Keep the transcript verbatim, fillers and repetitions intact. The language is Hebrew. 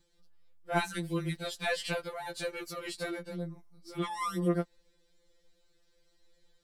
ואז הגבול מתשתש כשאת אומרת שבאמצעו להשתלט עלינו. זה לא גבול כזה.